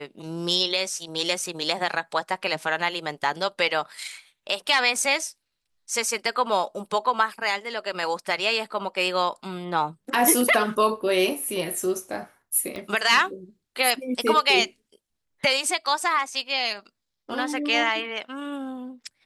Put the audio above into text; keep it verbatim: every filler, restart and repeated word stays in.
miles y miles y miles de respuestas que le fueron alimentando, pero es que a veces se siente como un poco más real de lo que me gustaría y es como que digo, "Mm, no, Asusta un poco, ¿eh? Sí, asusta. Sí. ¿verdad?" Que Sí, es sí, como sí. que te dice cosas así que uno se queda ahí de, "Mm".